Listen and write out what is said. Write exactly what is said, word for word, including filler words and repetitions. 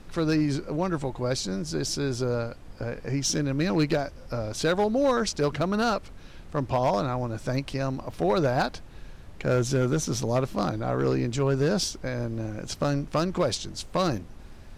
for these wonderful questions. This is uh, uh, he sent them in. We got uh, several more still coming up from Paul, and I want to thank him for that, because uh, this is a lot of fun. I really enjoy this, and uh, it's fun, fun questions, fun.